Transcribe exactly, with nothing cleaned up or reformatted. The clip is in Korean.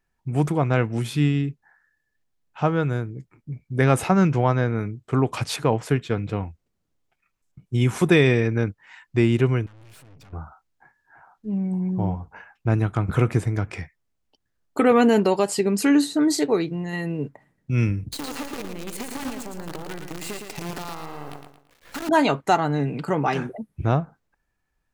모두가 날 무시하면은 내가 사는 동안에는 별로 가치가 없을지언정 이 후대에는 내 이름을 남길 수 있잖아. 음, 어, 난 약간 그렇게 생각해. 그러면은 너가 지금 술, 숨 쉬고 있는, 음, 살고 있는 이 세상에서는 너를 무시해도 된다. 상관이 없다라는 그런 마인드. 나?